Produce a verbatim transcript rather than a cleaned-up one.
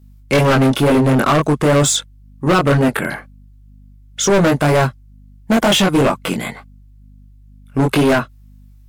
Englanninkielinen alkuteos Rubbernecker. Suomentaja Natasha Vilokkinen. Lukija